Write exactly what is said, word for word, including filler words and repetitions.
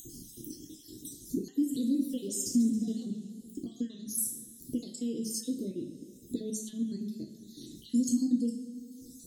It's even faced and um, all else. That day is so great. There is sound like it. Every time I